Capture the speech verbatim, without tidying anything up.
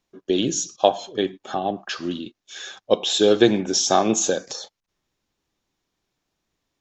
base of a palm tree, observing the sunset.